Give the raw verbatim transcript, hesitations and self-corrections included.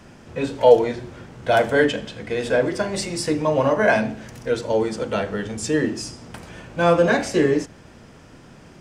is always divergent. Okay, so every time you see sigma one over n, there's always a divergent series. Now the next series